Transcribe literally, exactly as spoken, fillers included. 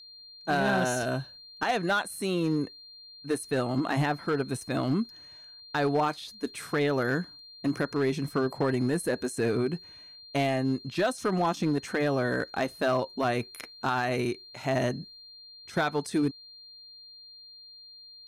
Yes. Uh, I have not seen this film. I have heard of this film. I watched the trailer in preparation for recording this episode. And just from watching the trailer, I felt like I had traveled to